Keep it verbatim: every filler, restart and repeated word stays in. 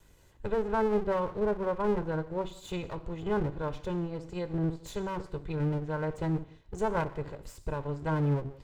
Wezwanie do uregulowania zaległości opóźnionych roszczeń jest jednym z trzynastu pilnych zaleceń zawartych w sprawozdaniu.